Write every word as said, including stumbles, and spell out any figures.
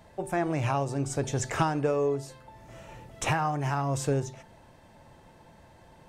Family housing such as condos, townhouses,